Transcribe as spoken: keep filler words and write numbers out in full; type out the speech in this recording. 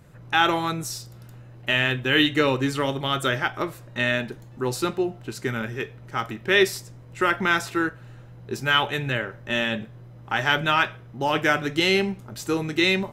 add-ons. And there you go. These are all the mods I have. And real simple, just gonna hit copy paste. Trackmaster is now in there. And I have not logged out of the game. I'm still in the game.